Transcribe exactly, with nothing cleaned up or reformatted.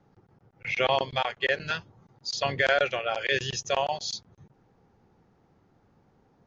Jean Marguenne s'engage dans la Résistance.